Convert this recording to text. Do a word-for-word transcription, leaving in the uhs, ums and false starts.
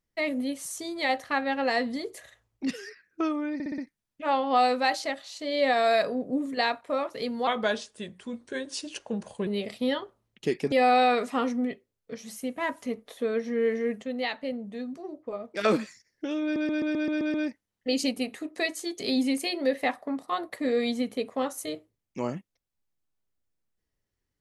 Faire des signes à travers la vitre. Ah ouais. Genre, euh, va chercher euh, ou ouvre la porte. Et moi, bah, j'étais toute petite, je comprenais rien. Quel- quel- Et euh, enfin, je me... Je sais pas, peut-être euh, je, je tenais à peine debout, quoi. Ah ouais. Ah ouais, ouais, ouais, ouais, ouais, ouais, ouais. Mais j'étais toute petite et ils essayaient de me faire comprendre qu'ils étaient coincés. Ouais.